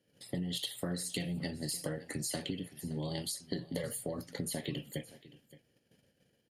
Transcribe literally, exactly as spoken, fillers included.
finished first, giving him his third consecutive and Williams their fourth consecutive victory.